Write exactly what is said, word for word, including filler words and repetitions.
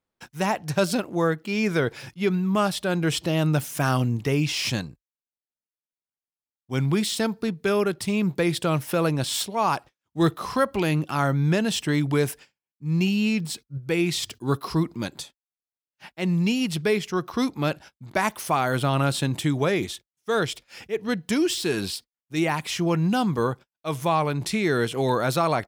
That doesn't work either. You must understand the foundation. When we simply build a team based on filling a slot, we're crippling our ministry with needs-based recruitment. And needs-based recruitment backfires on us in two ways. First, it reduces the actual number of volunteers, or as I like